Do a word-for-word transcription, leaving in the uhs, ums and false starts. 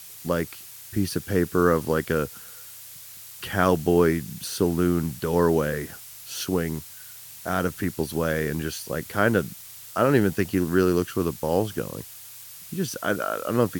like piece of paper of like a cowboy saloon doorway swing out of people's way and just like kind of, I don't even think he really looks where the ball's going. He just, I, I don't know if he